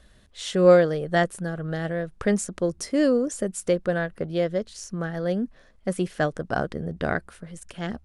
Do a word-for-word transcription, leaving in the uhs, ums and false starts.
"Surely that's not a matter of principle, too," said Stepan Arkadyevitch, smiling, as he felt about in the dark for his cap.